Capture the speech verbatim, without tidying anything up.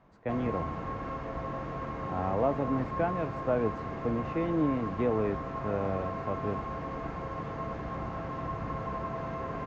сканирован. Лазерный сканер ставится в помещении, делает, соответственно,